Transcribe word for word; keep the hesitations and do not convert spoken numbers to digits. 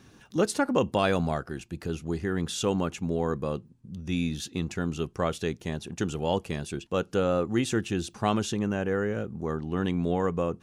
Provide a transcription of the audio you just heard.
Let's talk about biomarkers, because we're hearing so much more about these in terms of prostate cancer, in terms of all cancers. But uh, research is promising in that area. We're learning more about